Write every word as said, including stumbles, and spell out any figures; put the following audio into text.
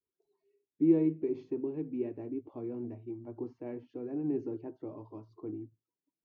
بیایید به اشتباه بیادبی پایان دهیم و گسترش دادن نزاکت را آغاز کنیم.